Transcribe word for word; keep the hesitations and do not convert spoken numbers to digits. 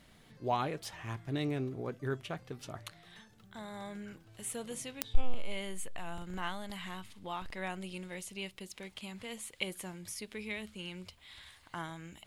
why it's happening and what your objectives are. Um, so the Super Show is a mile and a half walk around the University of Pittsburgh campus. It's um, superhero themed. Um,